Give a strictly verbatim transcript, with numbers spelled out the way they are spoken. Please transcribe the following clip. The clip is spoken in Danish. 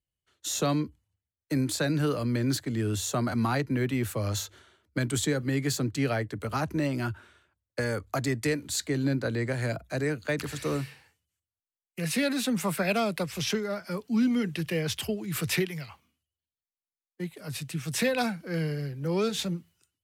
som en sandhed om menneskelivet, som er meget nyttige for os, men du ser dem ikke som direkte beretninger, øh, og det er den skelnen, der ligger her. Er det rigtigt forstået? Jeg ser det som forfattere, der forsøger at udmønte deres tro i fortællinger. Ikke? Altså, de fortæller øh, noget, som